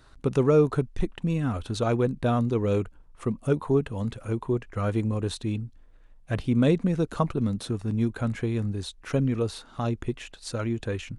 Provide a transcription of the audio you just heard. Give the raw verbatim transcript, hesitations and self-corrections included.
but the rogue had picked me out as I went down the road from Oakwood on to Oakwood, driving Modestine, and he made me the compliments of the new country in this tremulous, high-pitched salutation.